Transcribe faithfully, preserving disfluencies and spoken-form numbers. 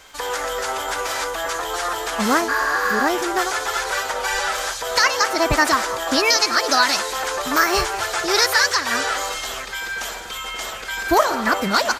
お前、ドライブだな。誰がスレペタじゃ。みんなで何が悪い。お前、許さんからな。フォローになってないわ。